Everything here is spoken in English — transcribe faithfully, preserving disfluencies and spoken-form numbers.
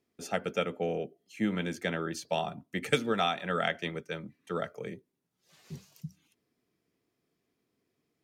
this hypothetical human is going to respond because we're not interacting with them directly.